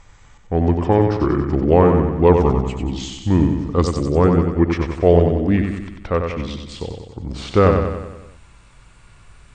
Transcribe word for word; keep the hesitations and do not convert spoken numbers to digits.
On the contrary, the line of leverance was smooth, as the line at which a falling leaf detaches itself from the stem.